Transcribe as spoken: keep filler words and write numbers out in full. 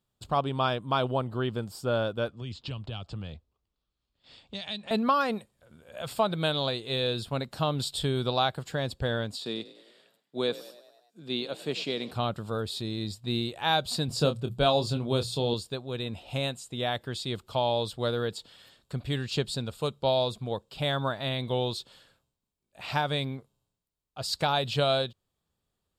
It's probably my my one grievance uh, that at least jumped out to me. Yeah, and, and mine fundamentally is when it comes to the lack of transparency with the officiating controversies, the absence of the bells and whistles that would enhance the accuracy of calls, whether it's computer chips in the footballs, more camera angles, having a sky judge